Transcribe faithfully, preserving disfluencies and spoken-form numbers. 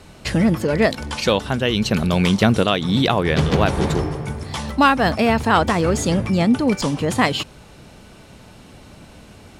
承认责任。受旱灾影响的农民将得到一亿澳元额外补助。墨尔本 A F L 大游行年度总决赛。